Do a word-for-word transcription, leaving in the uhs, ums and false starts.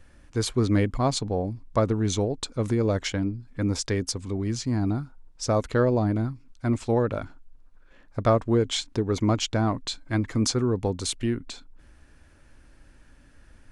This was made possible by the result of the election in the states of Louisiana, South Carolina, and Florida, about which there was much doubt and considerable dispute.